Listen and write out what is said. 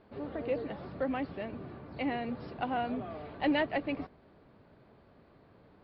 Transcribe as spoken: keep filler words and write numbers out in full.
For forgiveness for my sins, and um, and that I think is